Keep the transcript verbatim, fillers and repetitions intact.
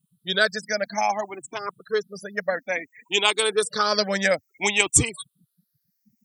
You're not just going to call her when it's time for Christmas or your birthday. You're not going to just call her when your when your teeth